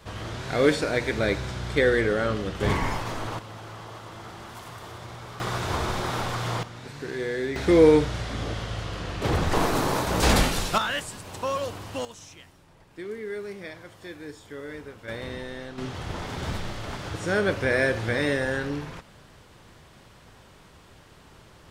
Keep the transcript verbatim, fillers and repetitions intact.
I wish I could like carry it around with me. It's pretty cool. Ah, this is total bullshit. Do we really have to destroy the van? It's not a bad van.